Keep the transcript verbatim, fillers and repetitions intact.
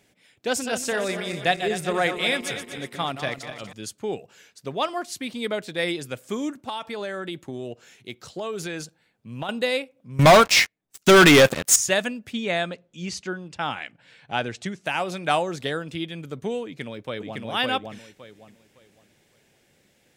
Doesn't necessarily mean that is the right answer in the context of this pool. So the one we're speaking about today is the food popularity pool. It closes Monday, March thirtieth at seven p.m. Eastern time. Uh, there's two thousand dollars guaranteed into the pool. You can only play one lineup.